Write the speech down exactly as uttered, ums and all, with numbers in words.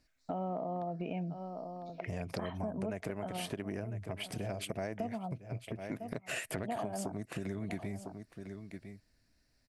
اه اه بي ام. يعني انت لما احسن ربنا بص يكرمك اه تشتري بي ام، انا بشتريها عشان عادي. طبعا. انت معاك لا لا لا. خمسمية مليون جنيه.